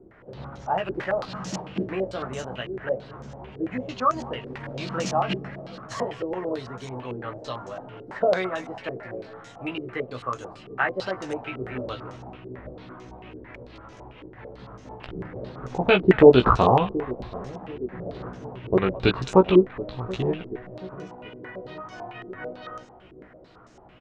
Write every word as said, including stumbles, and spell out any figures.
I have a guitar. Me and some of the others like to play. But you should join us later. Do you play cards? There's always a game going on somewhere. Sorry, I'm distracting you. We need to take your photos. I just like to make people feel welcome. On fait un petit tour de train. On a une petite photo, tranquille.